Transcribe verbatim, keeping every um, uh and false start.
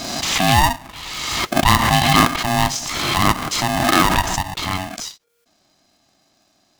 fear, and helpless, helped him recipient.